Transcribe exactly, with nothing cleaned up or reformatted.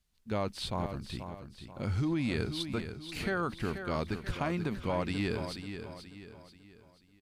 God's sovereignty, uh, who He is, the character of God, the kind of God He is.